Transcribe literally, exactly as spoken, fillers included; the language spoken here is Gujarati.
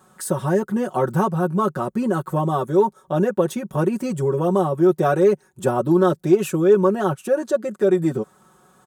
સહાયકને અડધા ભાગમાં કાપી નાખવામાં આવ્યો અને પછી ફરીથી જોડવામાં આવ્યો ત્યારે જાદુના તે શોએ મને આશ્ચર્યચકિત કરી દીધો.